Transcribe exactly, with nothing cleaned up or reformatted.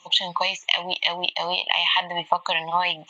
اوبشن كويس قوي قوي قوي لاي حد بيفكر ان هو